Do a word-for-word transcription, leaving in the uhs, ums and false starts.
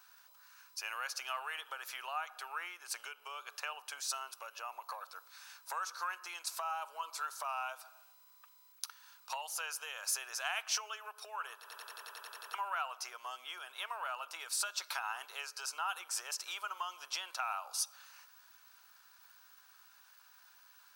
It's interesting. I'll read it, but if you like to read, it's a good book, A Tale of Two Sons by John MacArthur. First Corinthians five, one through five. Paul says this, it is actually reported immorality among you, and immorality of such a kind as does not exist even among the Gentiles.